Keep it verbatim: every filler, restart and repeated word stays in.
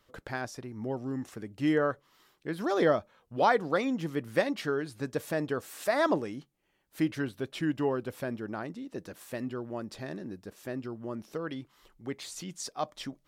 capacity, more room for the gear. There's really a wide range of adventures. The Defender family features the two-door Defender ninety, the Defender one ten, and the Defender one thirty, which seats up to